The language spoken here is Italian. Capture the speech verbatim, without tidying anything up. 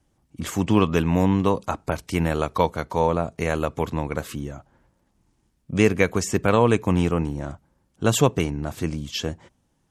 Il futuro del mondo appartiene alla Coca-Cola e alla pornografia. Verga queste parole con ironia. La sua penna, felice,